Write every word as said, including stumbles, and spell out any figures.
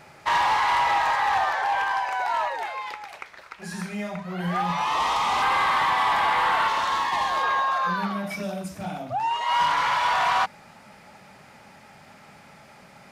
This is Neil over here. And then that's, uh, that's Kyle.